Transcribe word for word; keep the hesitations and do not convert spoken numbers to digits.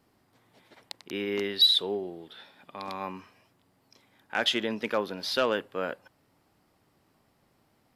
is sold. Um, I actually didn't think I was going to sell it, but